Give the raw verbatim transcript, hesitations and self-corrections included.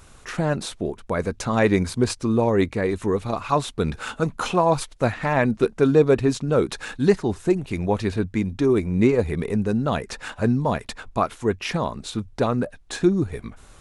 Transport by the tidings Mister Lorry gave her of her husband, and clasped the hand that delivered his note, little thinking what it had been doing near him in the night, and might, but for a chance, have done to him.